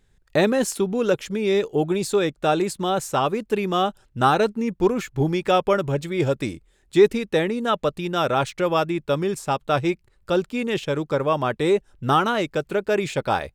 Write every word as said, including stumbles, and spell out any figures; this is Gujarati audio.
એમ એસ સુબ્બુલક્ષ્મીએ ઓગણીસસો એકતાલીસમાં 'સાવિત્રી'માં નારદની પુરુષ ભૂમિકા પણ ભજવી હતી, જેથી તેણીના પતિના રાષ્ટ્રવાદી તમિલ સાપ્તાહિક કલ્કીને શરૂ કરવા માટે નાણાં એકત્ર કરી શકાય.